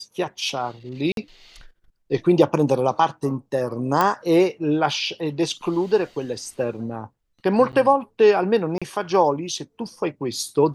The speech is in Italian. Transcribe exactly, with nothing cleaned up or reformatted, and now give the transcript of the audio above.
schiacciarli e quindi a prendere la parte interna e lasci- ed escludere quella esterna. Che molte volte, almeno nei fagioli, se tu fai questo,